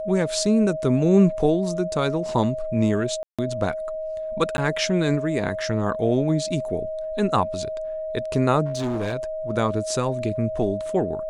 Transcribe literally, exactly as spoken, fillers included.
We have seen that the moon pulls the tidal hump nearest to its back, but action and reaction are always equal and opposite. It cannot do that without itself getting pulled forward.